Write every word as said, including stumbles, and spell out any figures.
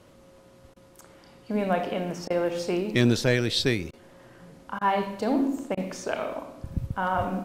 You mean like in the Salish Sea? In the Salish Sea. I don't think so. Um,